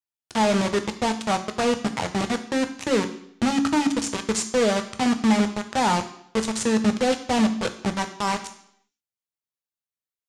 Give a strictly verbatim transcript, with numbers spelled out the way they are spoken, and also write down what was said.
I am a representative of the wavelength of never-proved truth, and unconsciously despoiled temperamental God, which receiving great benefit from her past